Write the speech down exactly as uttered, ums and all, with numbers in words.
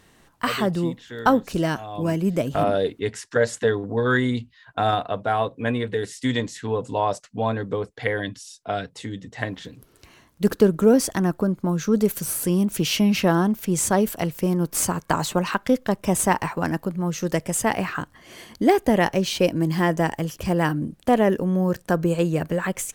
أحد أو كلا والديهم. express their worry about many of their students who have lost one or both parents to detention. دكتور جروس، أنا كنت موجودة في الصين في شنجان في صيف ألفين وتسعة عشر، والحقيقة كسائح، وأنا كنت موجودة كسائحة، لا ترى أي شيء من هذا الكلام، ترى الأمور طبيعية، بالعكس